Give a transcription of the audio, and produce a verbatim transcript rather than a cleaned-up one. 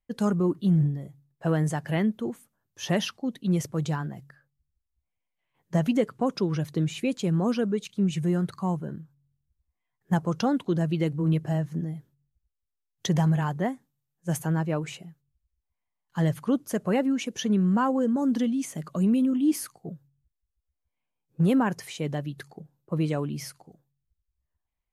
tor był inny, pełen zakrętów, przeszkód i niespodzianek. Dawidek poczuł, że w tym świecie może być kimś wyjątkowym. Na początku Dawidek był niepewny. Czy dam radę? Zastanawiał się. Ale wkrótce pojawił się przy nim mały, mądry lisek o imieniu Lisku. Nie martw się, Dawidku, powiedział Lisku.